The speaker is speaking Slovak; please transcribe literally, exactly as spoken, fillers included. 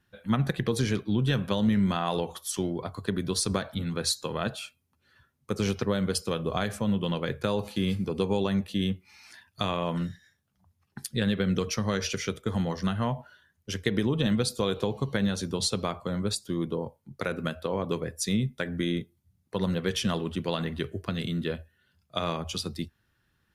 Mám taký pocit, že ľudia veľmi málo chcú ako keby do seba investovať, pretože treba investovať do iPhoneu, do novej telky, do dovolenky, um, ja neviem do čoho ešte všetkého možného, že keby ľudia investovali toľko peňazí do seba, ako investujú do predmetov a do vecí, tak by podľa mňa väčšina ľudí bola niekde úplne inde, uh, čo sa týka